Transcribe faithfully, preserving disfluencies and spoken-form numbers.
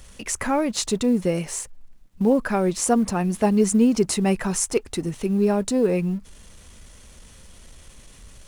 takes courage to do this. More courage sometimes than is needed to make us stick to the thing we are doing.